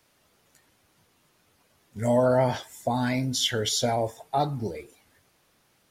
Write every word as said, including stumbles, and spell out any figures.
Nora finds herself ugly.